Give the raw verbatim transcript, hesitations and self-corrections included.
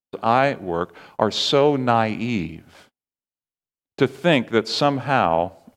I work are so naive to think that somehow